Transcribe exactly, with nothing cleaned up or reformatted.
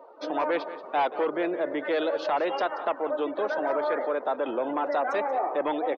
সমাবেশ করবেন বিকেল সাড়ে চারটা পর্যন্ত। সমাবেশের পরে তাদের লং মার্চ আছে এবং